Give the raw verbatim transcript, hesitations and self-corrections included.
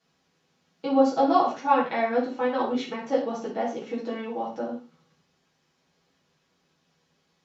it was a lot of trial and error to find out which method was the best in filtering water